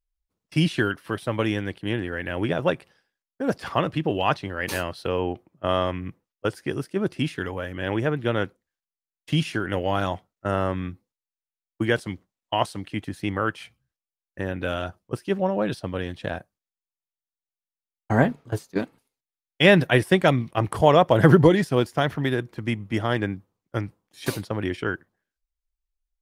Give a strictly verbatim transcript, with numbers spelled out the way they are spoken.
t-shirt for somebody in the community right now. We got like we have a ton of people watching right now, so um, let's get let's give a t-shirt away, man. We haven't done a t-shirt in a while. Um, we got some awesome Q two C merch, and uh, let's give one away to somebody in chat. All right, let's do it. And I think I'm I'm caught up on everybody, so it's time for me to to be behind and and shipping somebody a shirt.